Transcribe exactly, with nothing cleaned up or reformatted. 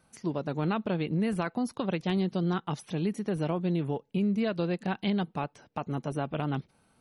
слува да го направи незаконско враќањето на австралиците заробени во Индија, додека е на пат патната забрана.